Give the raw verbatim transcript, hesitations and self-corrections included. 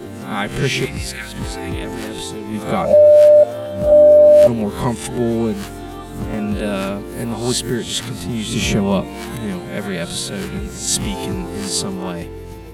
I appreciate these guys for saying every episode we've gotten a little more comfortable, and and uh, and the Holy Spirit just continues to show up, you know, every episode and speak in, in some way.